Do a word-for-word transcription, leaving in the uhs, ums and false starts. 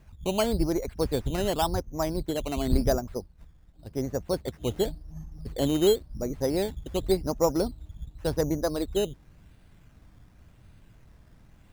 pemain diberi exposure. Sebenarnya ramai pemain ni tidak pernah main liga langsung. Okay, ini the first exposure. Anyway, bagi saya, it's okay, no problem. So, saya minta mereka